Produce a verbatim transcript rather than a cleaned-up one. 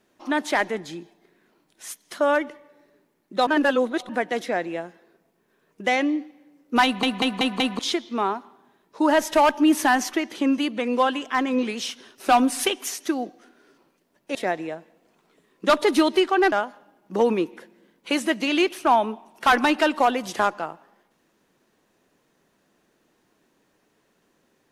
Swapna Chatterjee. Third, Doctor Nandalovish Bhattacharya. Then my Chitma, who has taught me Sanskrit, Hindi, Bengali and English from six to Acharya. Doctor Jyoti Konada Bhomik. He's the delete from Carmichael College, Dhaka.